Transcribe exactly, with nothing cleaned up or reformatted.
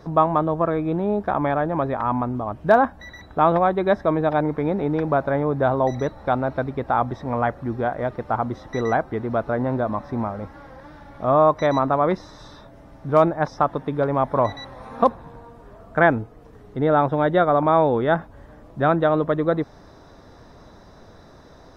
Bang manuver kayak gini kameranya masih aman banget. Udah lah, langsung aja guys. Kalau misalkan kepingin, ini baterainya udah low bed karena tadi kita habis nge-live juga ya, kita habis fill live, jadi baterainya nggak maksimal nih. Oke, mantap habis. Drone S seratus tiga puluh lima Pro, hop, keren. Ini langsung aja kalau mau ya. Jangan jangan lupa juga di